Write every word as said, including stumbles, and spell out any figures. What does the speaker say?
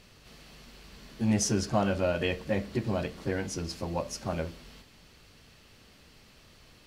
And this is kind of uh, their, their diplomatic clearances for what's kind of